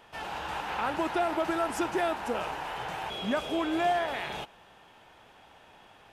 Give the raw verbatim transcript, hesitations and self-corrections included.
المطالبة بلمسة يد، يقول لا.